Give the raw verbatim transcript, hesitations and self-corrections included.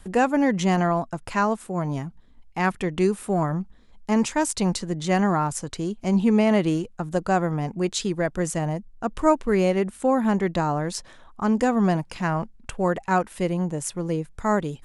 The Governor General of California, after due form, and trusting to the generosity and humanity of the government which he represented, appropriated four hundred dollars on government account toward outfitting this relief party.